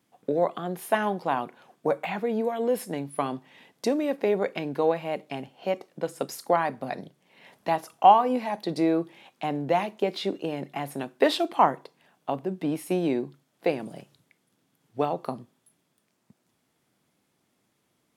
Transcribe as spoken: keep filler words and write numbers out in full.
or on SoundCloud, wherever you are listening from, do me a favor and go ahead and hit the subscribe button. That's all you have to do, and that gets you in as an official part of the B C U family. Welcome.